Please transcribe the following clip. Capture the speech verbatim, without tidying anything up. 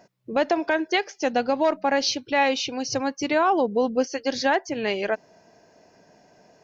В этом контексте договор по расщепляющемуся материалу был бы содержательной и рациональной.